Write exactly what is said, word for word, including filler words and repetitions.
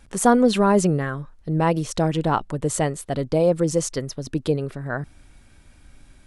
The sun was rising now, and Maggie started up with the sense that a day of resistance was beginning for her.